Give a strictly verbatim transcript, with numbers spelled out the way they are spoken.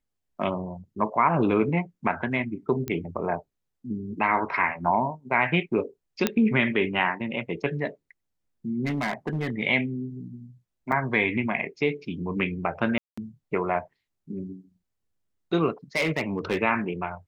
ờ, nó quá là lớn ấy, bản thân em thì không thể gọi là ừ, đào thải nó ra hết được trước khi mà em về nhà, nên em phải chấp nhận. Nhưng mà tất nhiên thì em mang về, nhưng mà chết chỉ một mình bản thân em, kiểu là ừ, tức là sẽ dành một thời gian để mà